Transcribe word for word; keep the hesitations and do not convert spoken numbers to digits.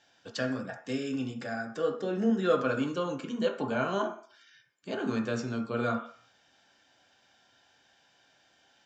los changos de las técnicas, todo, todo el mundo iba para Tintón. Qué linda época, ¿no? Mirá lo que me está haciendo acordar.